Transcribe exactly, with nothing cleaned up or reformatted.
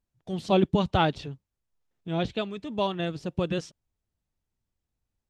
console portátil. Eu acho que é muito bom, né? Você poder